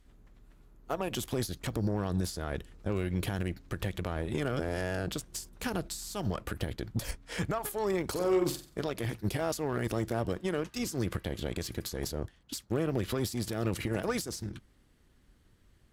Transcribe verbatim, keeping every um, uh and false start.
I might just place a couple more on this side. That way we can kind of be protected by, you know, eh, just kind of somewhat protected. Not fully enclosed in like a heckin' castle or anything like that, but, you know, decently protected, I guess you could say so. Just randomly place these down over here. At least it's...